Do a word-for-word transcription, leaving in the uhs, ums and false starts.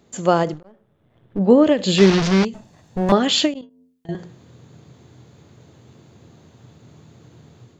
Свадьба. Город Жильный. Маша и Нина.